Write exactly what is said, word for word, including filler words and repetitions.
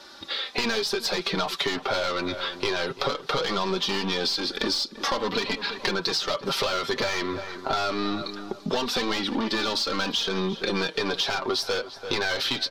He knows that taking off Cooper and, you know, put, putting on the juniors is, is probably going to disrupt the flow of the game. Um, one thing we, we did also mention in the in the chat was that, you know, if you